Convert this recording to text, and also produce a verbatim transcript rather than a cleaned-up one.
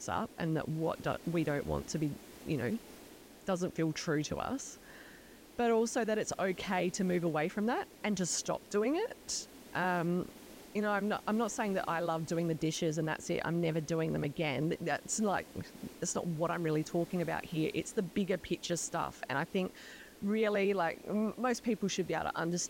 up and that what do, we don't want to be, you know, doesn't feel true to us, but also that it's okay to move away from that and to stop doing it. Um, you know, I'm not, I'm not saying that I love doing the dishes and that's it. I'm never doing them again. That's like, that's not what I'm really talking about here. It's the bigger picture stuff. And I think really like most people should be able to understand